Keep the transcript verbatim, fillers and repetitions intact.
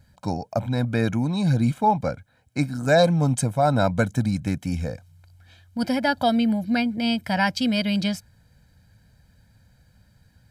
को अपने बैरूनी हरीफों पर एक गैर मुनसिफाना बर्तरी देती है। मुत्तहिदा कौमी मूवमेंट ने कराची में रेंजर्स